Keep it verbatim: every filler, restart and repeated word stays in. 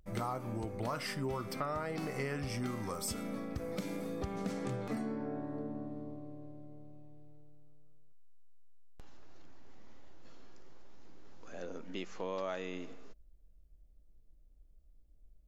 God will bless your time as you listen. Well, before I